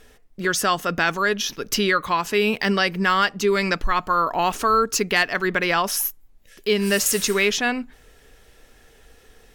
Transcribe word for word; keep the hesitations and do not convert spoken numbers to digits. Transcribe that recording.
yourself a beverage, tea or coffee, and like not doing the proper offer to get everybody else in this situation.